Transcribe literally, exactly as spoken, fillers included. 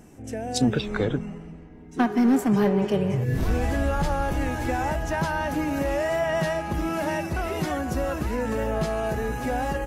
Simple कर। आप है ना संभालने के लिए। क्या चाहिए